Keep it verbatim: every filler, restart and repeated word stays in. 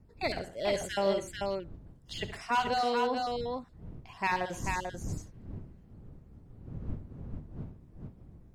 Yeah, so, so Chicago, Chicago has has